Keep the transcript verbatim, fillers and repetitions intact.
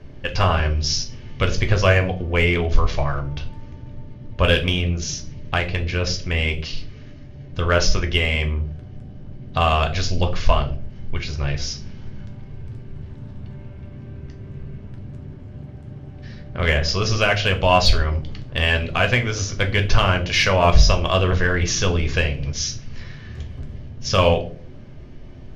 at times, but it's because I am way over farmed. But it means I can just make the rest of the game uh, just look fun, which is nice. Okay, so this is actually a boss room, and I think this is a good time to show off some other very silly things. So